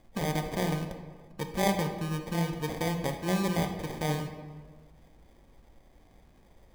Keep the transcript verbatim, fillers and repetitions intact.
By that time, the presence will return to the surface long enough to say,